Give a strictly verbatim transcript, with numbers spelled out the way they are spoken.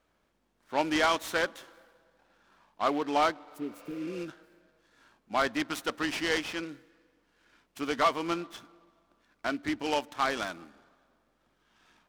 From the outset, I would like to extend my deepest appreciation to the government and people of Thailand